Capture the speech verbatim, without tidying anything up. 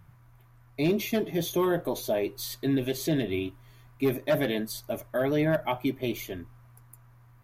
Ancient historical sites in the vicinity give evidence of earlier occupation.